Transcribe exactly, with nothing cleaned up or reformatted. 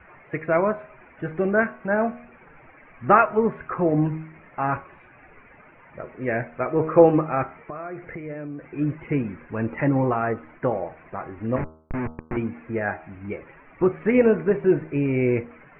six hours, just under now. That will come at, that, yeah, that will come at five P M E T when Tenno Live starts. That is not yeah yet. But seeing as this is a